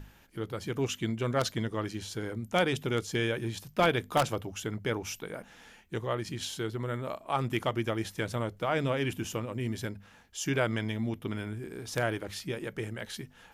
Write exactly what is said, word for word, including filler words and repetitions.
Ruskin, John Ruskin, joka oli siis taidehistorioitsija ja, ja siis taidekasvatuksen perustaja, joka oli siis semmoinen antikapitalisti ja sanoi, että ainoa edistys on, on ihmisen sydämen niin muuttuminen sääliväksi ja, ja pehmeäksi.